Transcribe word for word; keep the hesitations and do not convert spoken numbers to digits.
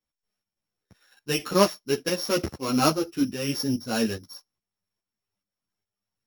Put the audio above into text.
They crossed the desert for another two days in silence.